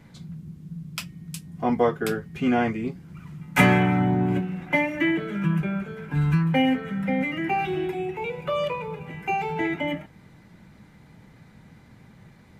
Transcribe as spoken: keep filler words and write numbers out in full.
humbucker P ninety.